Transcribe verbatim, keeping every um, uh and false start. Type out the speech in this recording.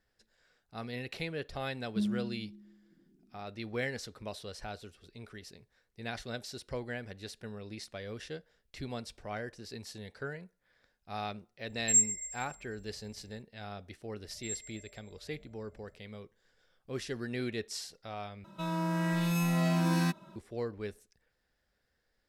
Um, and it came at a time that was really uh, the awareness of combustible hazards was increasing. The National Emphasis Program had just been released by OSHA two months prior to this incident occurring. Um, and then after this incident, uh, before the C S P, the Chemical Safety Board report came out, OSHA renewed its um, move forward with